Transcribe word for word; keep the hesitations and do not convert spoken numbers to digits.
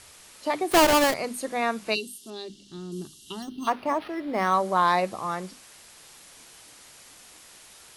Check us out on our Instagram, Facebook. Um, our podcast is now live on